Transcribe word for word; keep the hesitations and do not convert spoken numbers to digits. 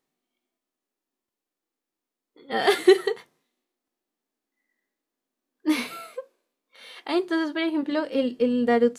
Ah, entonces, por ejemplo, el, el Darut